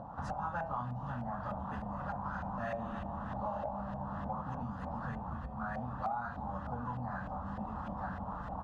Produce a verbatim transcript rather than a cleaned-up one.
สภาพแวดล้อมที่ทำงานตอนนี้เป็นยังไงบ้างได้ลองบทผู้ดีที่เคยคุยไปไหมหรือว่าตัวเพื่อนร่วมงานตอนนี้ได้คุยกัน